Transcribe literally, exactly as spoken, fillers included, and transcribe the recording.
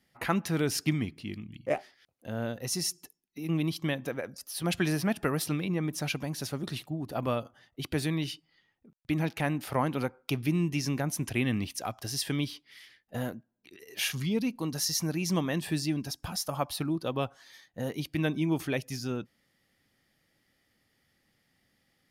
markanteres Gimmick irgendwie. Ja. Äh, es ist irgendwie nicht mehr, da, zum Beispiel dieses Match bei WrestleMania mit Sasha Banks, das war wirklich gut, aber ich persönlich bin halt kein Freund oder gewinne diesen ganzen Tränen nichts ab. Das ist für mich äh, schwierig und das ist ein Riesenmoment für sie und das passt auch absolut, aber äh, ich bin dann irgendwo vielleicht diese